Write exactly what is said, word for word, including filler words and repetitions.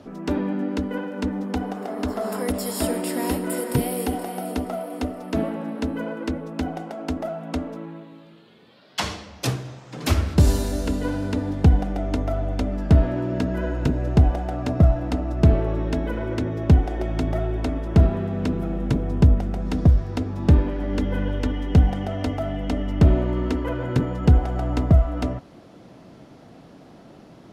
Purchase your track today.